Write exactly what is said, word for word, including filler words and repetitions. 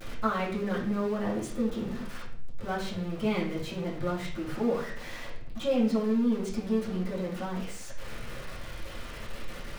I do not know what I was thinking of, blushing again that she had blushed before. James only means to give me good advice.